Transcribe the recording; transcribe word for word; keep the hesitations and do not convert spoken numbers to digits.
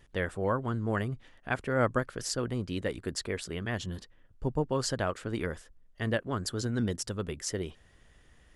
Therefore, one morning, after a breakfast so dainty that you could scarcely imagine it, Popopo set out for the earth, and at once was in the midst of a big city.